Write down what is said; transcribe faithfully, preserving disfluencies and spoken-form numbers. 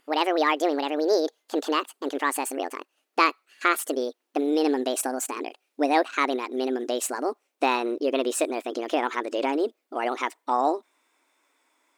whatever we are doing, whatever we need, can connect and can process in real time. That has to be the minimum base level standard. Without having that minimum base level, then you're going to be sitting there thinking, okay, I don't have the data I need, or I don't have all